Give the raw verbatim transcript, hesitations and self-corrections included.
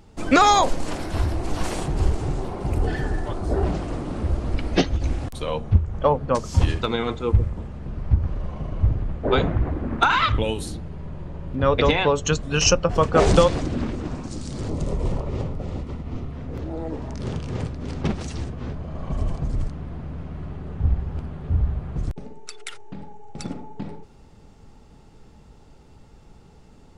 No! So. Oh, dog. Yeah. Somebody went to open. Wait. Ah! Close. No, don't close. Just, just shut the fuck up, dog.